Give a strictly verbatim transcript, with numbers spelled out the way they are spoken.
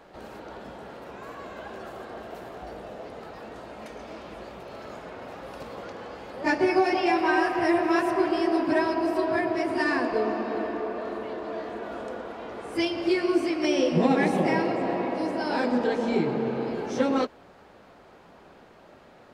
Categoria Master masculino branco super pesado. cem quilos e meio. Marcelo dos Anjos. Árbitro aqui. Chama